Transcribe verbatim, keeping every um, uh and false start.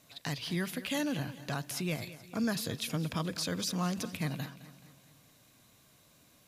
at here for canada dot c a. A message from the Public Service Alliance of Canada.